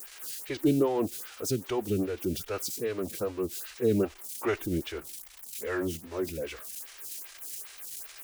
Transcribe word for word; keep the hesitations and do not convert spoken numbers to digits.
He's been known as a Dublin legend. That's Eamon Campbell. Eamon, great to meet you. Erin's my pleasure.